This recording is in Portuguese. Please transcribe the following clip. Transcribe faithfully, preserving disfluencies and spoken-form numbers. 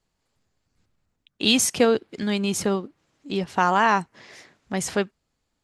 Isso que eu no início eu ia falar, mas foi